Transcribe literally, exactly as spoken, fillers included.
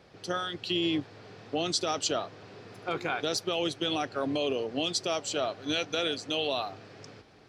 turnkey, one-stop shop. Okay. That's always been like our motto, one-stop shop. And that, that is no lie.